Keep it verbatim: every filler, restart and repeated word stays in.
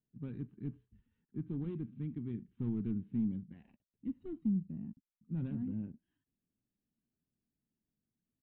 but it's it's it's a way to think of it so it doesn't seem as bad. It still seems bad. Not as right? bad.